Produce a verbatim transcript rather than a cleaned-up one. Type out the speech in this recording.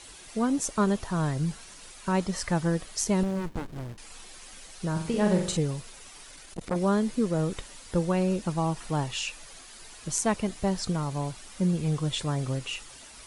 Once on a time, I discovered Samuel Butler, not the other two, but the one who wrote The Way of All Flesh, the second best novel in the English language.